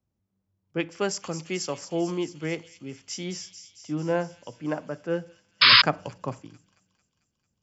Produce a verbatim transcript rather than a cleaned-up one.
Breakfast consists of wholemeal bread with cheese, tuna or peanut butter, and a cup of coffee.